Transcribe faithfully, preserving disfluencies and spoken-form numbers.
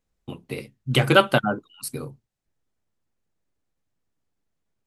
思って、逆だったらあると思うんですけど、